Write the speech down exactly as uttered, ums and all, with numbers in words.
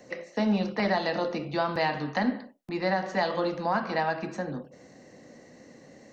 zein irteera lerrotik joan behar duten, bideratze algoritmoak erabakitzen du.